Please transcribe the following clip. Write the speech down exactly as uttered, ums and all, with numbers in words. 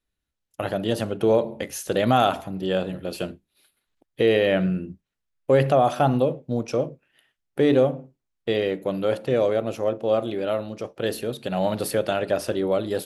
Argentina siempre tuvo extremadas cantidades de inflación. Eh, Hoy está bajando mucho, pero eh, cuando este gobierno llegó al poder liberaron muchos precios, que en algún momento se iba a tener que hacer igual, y eso